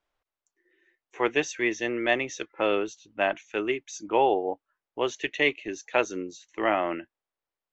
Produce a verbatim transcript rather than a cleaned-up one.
For this reason, many supposed that Philippe's goal was to take his cousin's throne.